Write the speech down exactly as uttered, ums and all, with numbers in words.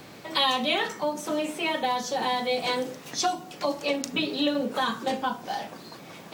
Är det, och som ni ser där så är det en tjock och en lunta med papper.